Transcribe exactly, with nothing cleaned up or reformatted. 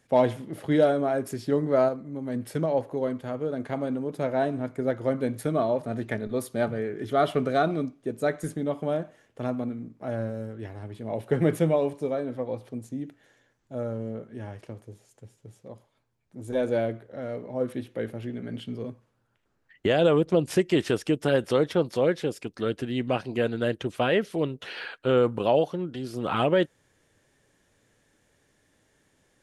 Boah, ich früher immer, als ich jung war, immer mein Zimmer aufgeräumt habe, dann kam meine Mutter rein und hat gesagt, räum dein Zimmer auf. Dann hatte ich keine Lust mehr, weil ich war schon dran und jetzt sagt sie es mir nochmal. Dann hat man, äh, ja, dann habe ich immer aufgehört, mein Zimmer aufzuräumen, einfach aus Prinzip. Äh, ja, ich glaube, das ist, das, das ist auch sehr, sehr äh, häufig bei verschiedenen Menschen so. Ja, da wird man zickig. Es gibt halt solche und solche. Es gibt Leute, die machen gerne Nine to Five und äh, brauchen diesen Arbeit